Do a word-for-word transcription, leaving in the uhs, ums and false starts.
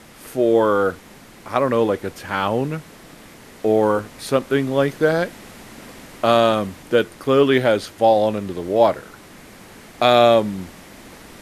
for, I don't know, like a town or something like that, um, that clearly has fallen into the water. Um,